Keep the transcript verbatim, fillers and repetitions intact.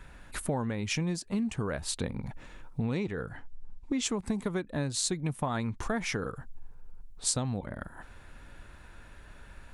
formation is interesting. Later, we shall think of it as signifying pressure somewhere.